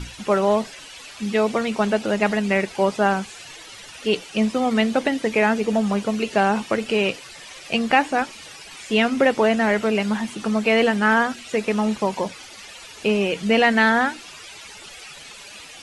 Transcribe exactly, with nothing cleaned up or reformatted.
por vos. Yo por mi cuenta tuve que aprender cosas que en su momento pensé que eran así como muy complicadas, porque en casa siempre pueden haber problemas, así como que de la nada se quema un foco. Eh, de la nada